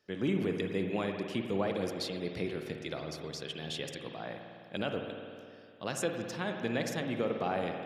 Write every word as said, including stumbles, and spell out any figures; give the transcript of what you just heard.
leave with it, they wanted to keep the white noise machine they paid her fifty dollars for, so now she has to go buy another one. Well, I said the time, the next time you go to buy